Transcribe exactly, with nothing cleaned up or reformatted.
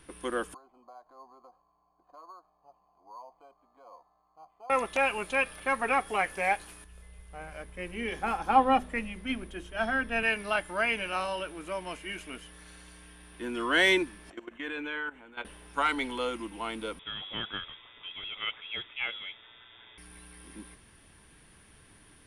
Put our prison back over the, the cover. We're all set to go. Well, with that, with that covered up like that, uh, can you? How, how rough can you be with this? I heard that in like rain and all, it was almost useless. In the rain, it would get in there, and that priming load would wind up.